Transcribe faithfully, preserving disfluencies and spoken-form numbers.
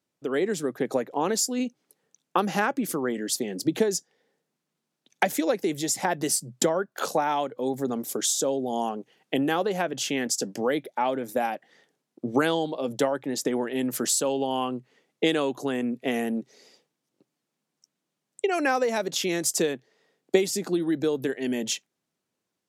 the Raiders real quick. Like, honestly, I'm happy for Raiders fans because I feel like they've just had this dark cloud over them for so long, and now they have a chance to break out of that realm of darkness they were in for so long in Oakland. And, you know, now they have a chance to basically rebuild their image.